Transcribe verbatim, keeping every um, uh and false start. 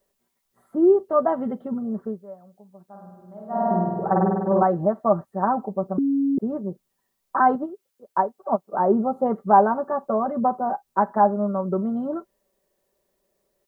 Se toda a vida que o menino fizer um comportamento negativo, a gente for lá e reforçar o comportamento negativo, aí, aí pronto. Aí você vai lá no cartório e bota a casa no nome do menino